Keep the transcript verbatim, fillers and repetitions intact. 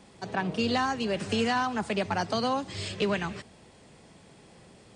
Tranquila, divertida, una feria para todos y bueno.